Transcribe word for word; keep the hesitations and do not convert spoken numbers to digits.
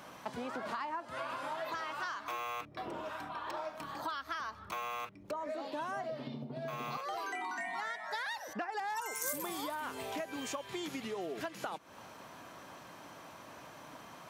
นาทีสุดท้ายครับซ้ายค่ะขวาค่ะกองสุดท้ายยากจังได้แล้วไม่ยากแค่ดูช้อปปี้วิดีโอขั้นต่ำ